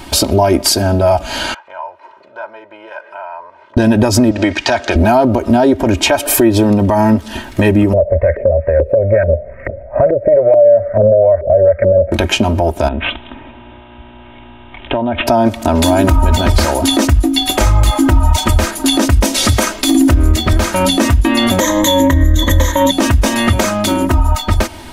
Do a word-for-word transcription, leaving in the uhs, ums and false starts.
lights, and uh, you know, that may be it. Um, then it doesn't need to be protected. Now, but now you put a chest freezer in the barn, maybe you want protection out there. So again, one hundred feet of wire or more, I recommend protection on both ends. Until next time, I'm Ryan with Midnight Solar.